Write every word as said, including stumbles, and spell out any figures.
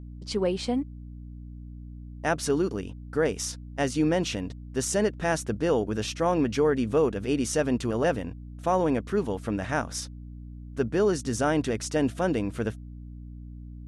situation? Absolutely, Grace. As you mentioned, the Senate passed the bill with a strong majority vote of eighty-seven to eleven, following approval from the House. The bill is designed to extend funding for the